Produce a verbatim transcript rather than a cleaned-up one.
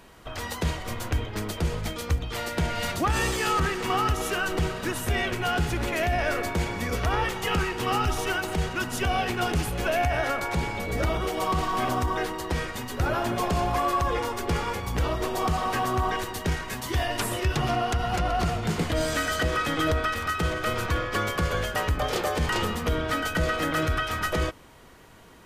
When you're in motion, you seem not to care. You hide your emotions, no joy, no despair. You're the one that I want. You're the one, yes you are.